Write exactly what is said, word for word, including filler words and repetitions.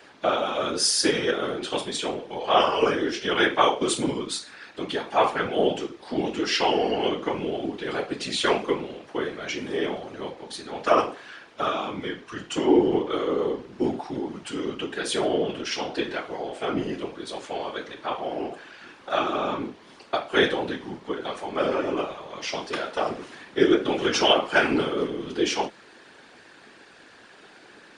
Euh, c'est une transmission orale et je dirais par osmose. Donc il n'y a pas vraiment de cours de chant comme on, ou des répétitions comme on pourrait imaginer en Europe occidentale, euh, mais plutôt euh, beaucoup d'occasions de, de chanter d'abord en famille, donc les enfants avec les parents, euh, après dans des groupes informels, à chanter à table. Et donc les gens apprennent euh, des chants.